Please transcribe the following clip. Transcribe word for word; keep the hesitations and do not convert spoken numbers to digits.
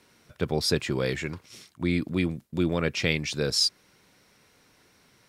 situation. We we we want to change this